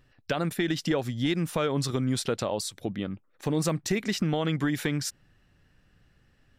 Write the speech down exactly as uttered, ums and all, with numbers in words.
Dann empfehle ich dir auf jeden Fall, unsere Newsletter auszuprobieren. Von unserem täglichen Morning Briefings